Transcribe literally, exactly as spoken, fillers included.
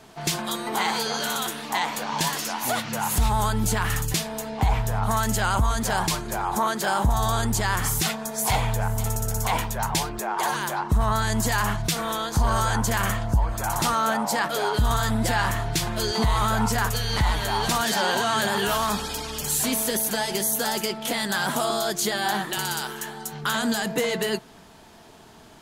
혼자 혼자 혼자 혼자 혼자 혼자 혼자 혼자 혼자 혼자 혼자 all alone. She says slugger slugger can I hold ya? I'm like baby